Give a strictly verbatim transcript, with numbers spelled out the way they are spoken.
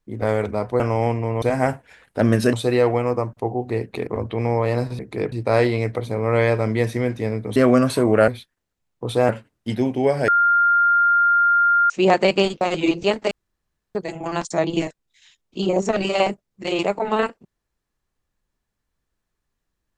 Y la verdad, pues no, no, no sé, ajá, también se- no sería bueno tampoco que, que de pronto uno vaya a necesitar que depositar y en el parcial no le vaya tan bien, ¿sí me entiendes? Entonces sería bueno asegurar eso. O sea, y tú, tú vas a Fíjate que ya yo intenté que tengo una salida y esa salida es de ir a comer